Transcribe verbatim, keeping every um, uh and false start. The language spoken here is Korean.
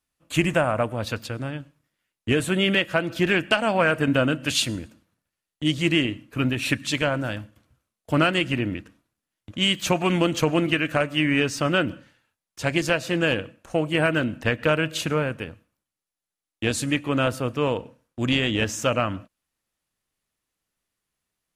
길이다라고 하셨잖아요. 예수님의 간 길을 따라와야 된다는 뜻입니다. 이 길이 그런데 쉽지가 않아요. 고난의 길입니다. 이 좁은 문, 좁은 길을 가기 위해서는 자기 자신을 포기하는 대가를 치러야 돼요. 예수 믿고 나서도 우리의 옛사람,